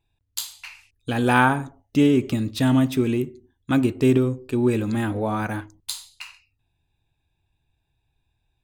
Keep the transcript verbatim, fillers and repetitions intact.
Lala tye i kin cam acholi ma kitedo ki welo me awora.